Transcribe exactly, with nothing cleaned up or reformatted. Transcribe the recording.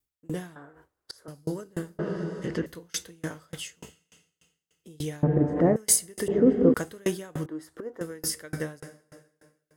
Да, свобода — это то, что я хочу. И я представила себе то чувство, которое я буду испытывать, когда